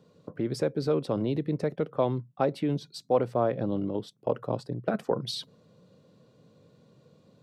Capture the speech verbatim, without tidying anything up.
Our previous episodes on needipintech dot com, iTunes, Spotify, and on most podcasting platforms.